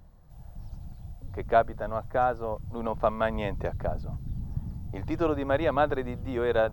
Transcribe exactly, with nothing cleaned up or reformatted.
che capitano a caso, lui non fa mai niente a caso. Il titolo di Maria, Madre di Dio, era